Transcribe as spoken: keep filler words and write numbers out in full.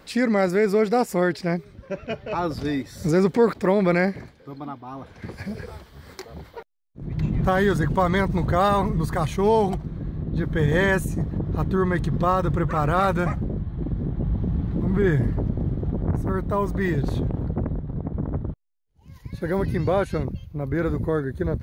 Tiro, mas às vezes hoje dá sorte, né? Às vezes. Às vezes o porco tromba, né? Tromba na bala. Tá aí os equipamentos no carro, nos cachorros, G P S, a turma equipada, preparada. Vamos ver. Sortar os bichos. Chegamos aqui embaixo, ó, na beira do córrego aqui, na